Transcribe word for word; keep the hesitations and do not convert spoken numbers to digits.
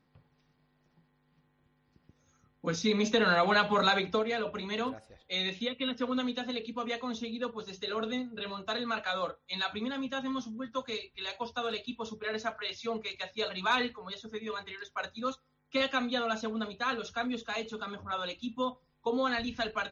Pues sí, míster, enhorabuena por la victoria. Lo primero, eh, decía que en la segunda mitad el equipo había conseguido, pues desde el orden, remontar el marcador. En la primera mitad hemos vuelto que, que le ha costado al equipo superar esa presión que, que hacía el rival, como ya ha sucedido en anteriores partidos. ¿Qué ha cambiado la segunda mitad? Los cambios que ha hecho, que ha mejorado el equipo. ¿Cómo analiza el partido